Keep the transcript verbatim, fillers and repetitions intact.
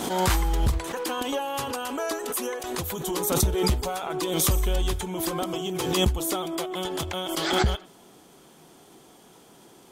Kayana mentie futu nsachere nipa aden sohwe yetu mfuna me yin ne ne posanka